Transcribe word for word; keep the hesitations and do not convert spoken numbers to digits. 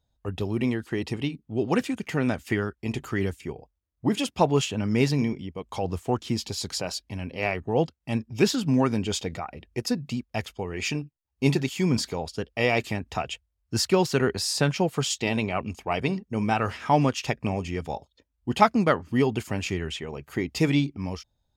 or diluting your creativity? Well, what if you could turn that fear into creative fuel? We've just published an amazing new ebook called The Four Keys to Success in an A I World, and this is more than just a guide. It's a deep exploration into the human skills that A I can't touch, the skills that are essential for standing out and thriving, no matter how much technology evolves. We're talking about real differentiators here, like creativity, emotion,